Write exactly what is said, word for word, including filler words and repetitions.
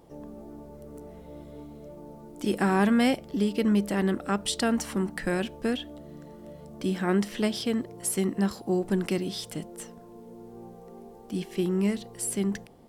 Die Arme liegen mit einem Abstand vom Körper, die Handflächen sind nach oben gerichtet. Die Finger sind